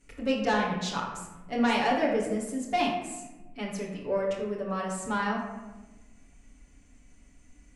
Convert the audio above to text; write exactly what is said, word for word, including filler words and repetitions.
The big diamond shops, and my other business is banks, answered the orator with a modest smile.